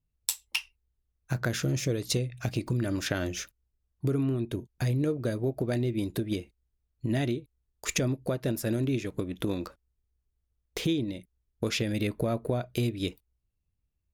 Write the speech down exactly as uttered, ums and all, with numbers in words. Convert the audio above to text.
Akashoshorekye ak'ikumi na mushanju. Buri muntu aine obugabe bw'okuba n'ebintu bye nari kuhikyamu kukwatanisa n'ondiijo kubitunga. Tihaine oshemereire kwakwa ebye.